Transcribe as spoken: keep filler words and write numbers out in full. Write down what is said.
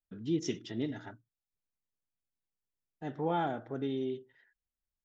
ยี่สิบชนิดนะครับใช่เพราะว่าพอดี